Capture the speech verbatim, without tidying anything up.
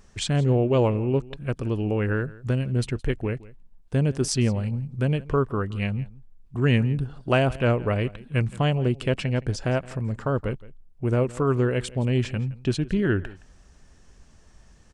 Samuel Weller looked at the little lawyer, then at Mister Pickwick, then at the ceiling, then at Perker again, grinned, laughed outright, and finally, catching up his hat from the carpet, without further explanation, disappeared.